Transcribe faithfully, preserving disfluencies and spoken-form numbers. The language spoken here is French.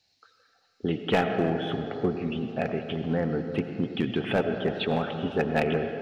Les carreaux sont produits avec les mêmes techniques de fabrication artisanale.